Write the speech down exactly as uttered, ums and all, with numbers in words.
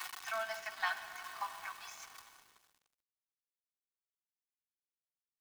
Rolle verlangt Kompromiss.